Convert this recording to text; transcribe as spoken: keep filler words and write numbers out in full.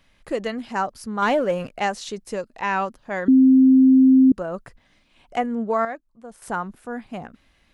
couldn't help smiling as she took out her book and worked the sum for him.